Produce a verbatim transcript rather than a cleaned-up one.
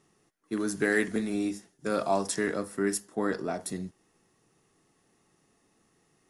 He was buried beneath the altar of First Port Lapton.